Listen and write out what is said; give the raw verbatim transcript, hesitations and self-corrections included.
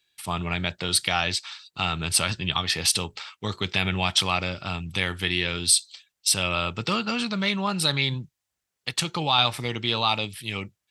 fun when I met those guys. Um, and so I, you know, obviously I still work with them and watch a lot of um, their videos. So, uh, but those, those are the main ones. I mean, it took a while for there to be a lot of, you know,